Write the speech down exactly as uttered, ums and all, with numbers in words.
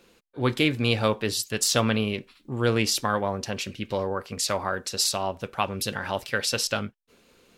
what gave me hope is that so many really smart, well-intentioned people are working so hard to solve the problems in our healthcare system.